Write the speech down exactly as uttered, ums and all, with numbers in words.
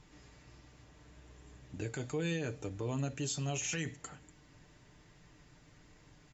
да какое это было написано ошибка